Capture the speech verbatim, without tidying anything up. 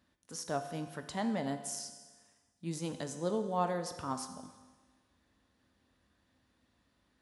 the stuffing for ten minutes using as little water as possible.